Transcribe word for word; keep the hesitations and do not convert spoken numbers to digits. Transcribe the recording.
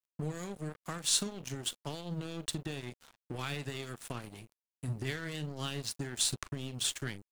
Moreover, our soldiers all know today why they are fighting, and therein lies their supreme strength.